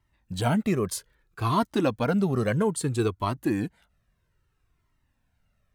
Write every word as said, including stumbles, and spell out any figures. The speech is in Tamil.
ஜான்டி ரோட்ஸ் காத்துல பறந்து ஒரு ரன் அவுட் செஞ்சத பாத்து